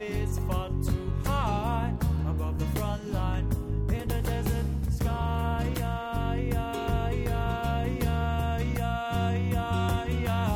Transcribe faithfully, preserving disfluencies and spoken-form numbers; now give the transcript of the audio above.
It's far too high above the front line in the desert sky.